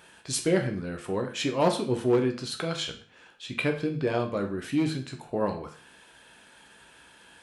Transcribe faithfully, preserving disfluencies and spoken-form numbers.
To spare him, therefore, she also avoided discussion. She kept him down by refusing to quarrel with him.